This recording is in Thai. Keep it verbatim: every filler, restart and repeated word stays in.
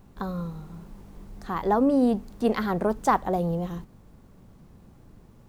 อ่าค่ะแล้วมีกินอาหารรสจัดอะไรอย่างนี้ไหมคะ